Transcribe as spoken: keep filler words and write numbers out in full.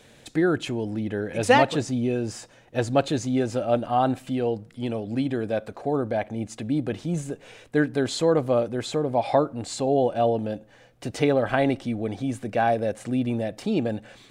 spiritual leader as exactly. much as he is as much as he is an on-field, you know, leader that the quarterback needs to be. But he's there. There's sort of a there's sort of a heart and soul element to Taylor Heinicke when he's the guy that's leading that team. And